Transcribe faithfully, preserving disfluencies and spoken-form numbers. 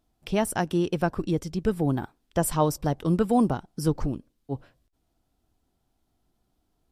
Kers A G evakuierte die Bewohner. Das Haus bleibt unbewohnbar, so Kuhn.